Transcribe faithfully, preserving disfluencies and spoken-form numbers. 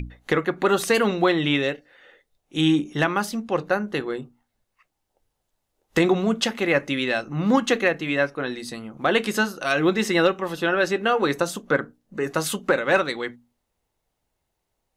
Creo que puedo ser un buen líder. Y la más importante, güey, tengo mucha creatividad, mucha creatividad con el diseño, ¿vale? Quizás algún diseñador profesional va a decir, no, güey, estás súper, estás súper verde, güey.